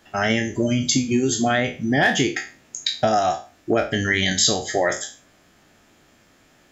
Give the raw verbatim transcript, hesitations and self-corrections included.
I am going to use my magic uh, weaponry and so forth.